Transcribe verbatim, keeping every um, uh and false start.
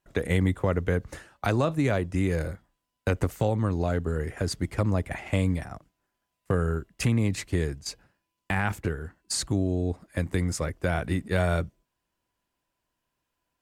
to Amy quite a bit. I love the idea that the Fulmer Library has become like a hangout for teenage kids after school and things like that. Uh,